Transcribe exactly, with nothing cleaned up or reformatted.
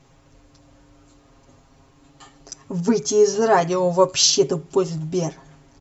выйти из радио вообще тупой сбер